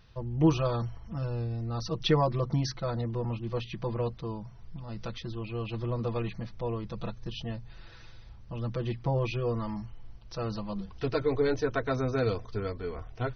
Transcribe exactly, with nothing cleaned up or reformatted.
Burza nas odcięła od lotniska, nie było możliwości powrotu, no i tak się złożyło, że wylądowaliśmy w polu i to praktycznie, można powiedzieć, położyło nam całe zawody. To ta konkurencja taka za zero, która była, tak?